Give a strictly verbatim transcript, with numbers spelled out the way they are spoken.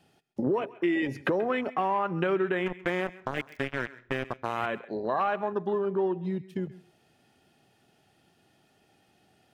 What is going on, Notre Dame fans? Mike Singer and Tim Hyde live on the Blue and Gold YouTube